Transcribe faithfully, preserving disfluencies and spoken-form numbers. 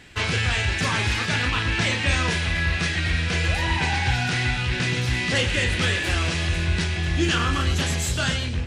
It gives me hell. You know I'm only just a stain.